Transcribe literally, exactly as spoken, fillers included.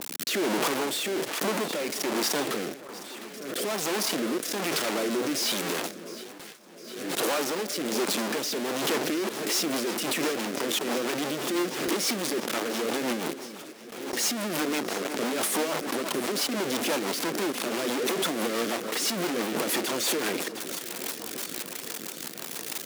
et de prévention ne peut pas excéder cinq ans. trois ans si le médecin du travail le décide. trois ans si vous êtes une personne handicapée, si vous êtes titulaire d'une pension d'invalidité et si vous êtes travailleur de nuit. Si vous venez pour la première fois, votre dossier médical en santé au travail est ouvert si vous ne l'avez pas fait transférer.